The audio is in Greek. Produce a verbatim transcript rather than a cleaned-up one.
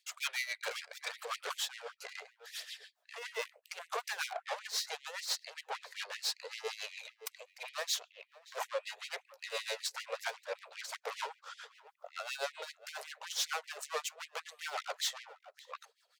σου κάνει κάποια μηχανικό το ξέρω ότι γενικότερα όλες οι τιμές είναι πολύ καλές. Οι τιμές που είναι στα μεγαλύτερα στα κοντό με διακόσια σαράντα ευρώ ας πούμε υπάρχει μια αξία.